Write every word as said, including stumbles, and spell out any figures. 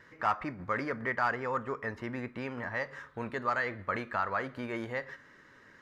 काफ़ी बड़ी अपडेट आ रही है और जो एनसीबी की टीम है उनके द्वारा एक बड़ी कार्रवाई की गई है।